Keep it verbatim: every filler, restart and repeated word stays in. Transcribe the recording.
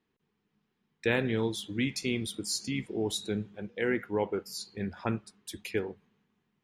Daniels re-teams with Steve Austin and Eric Roberts in "Hunt to Kill".